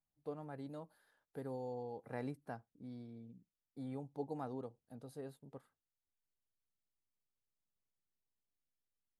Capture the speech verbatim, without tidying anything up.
tono marino, pero realista y, y un poco maduro. Entonces es un perf-